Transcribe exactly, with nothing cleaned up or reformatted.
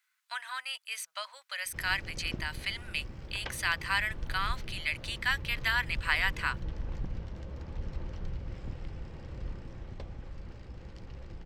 उन्होंने इस बहु पुरस्कार विजेता फिल्म में एक साधारण गांव की लड़की का किरदार निभाया था।